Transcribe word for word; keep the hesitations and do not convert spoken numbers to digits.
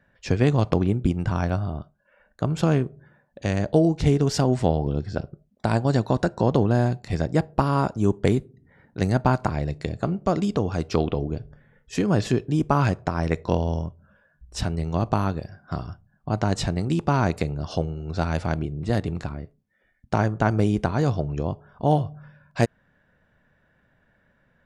除非個導演變態啦嚇。咁所以誒、呃、OK 都收貨噶啦，其實。但係我就覺得嗰度呢，其實一巴要比另一巴大力嘅。咁不過呢度係做到嘅。孫慧雪呢巴係大力過陳瑩嗰一巴嘅嚇。哇！但係陳瑩呢巴係勁啊，紅晒塊面，唔知係點解。但係但係未打又紅咗。哦，係